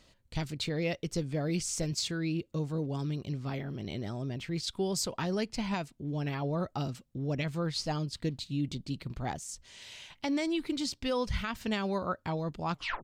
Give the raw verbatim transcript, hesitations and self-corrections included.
cafeteria. It's a very sensory, overwhelming environment in elementary school. So I like to have one hour of whatever sounds good to you to decompress. And then you can just build half an hour or hour blocks